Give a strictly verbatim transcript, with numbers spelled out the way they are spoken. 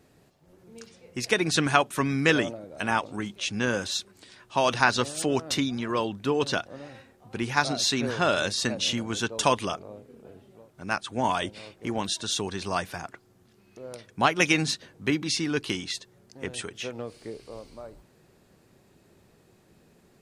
He's getting some help from Millie, an outreach nurse. Hod has a fourteen-year-old daughter, but he hasn't seen her since she was a toddler. And that's why he wants to sort his life out. Mike Liggins, B B C Look East, Ipswich.